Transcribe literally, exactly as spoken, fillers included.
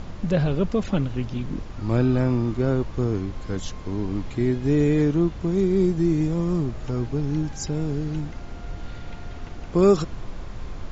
د هغه په فن غږیږو. ملنګه په کچکول کې دې روپۍ دی او کابل څه په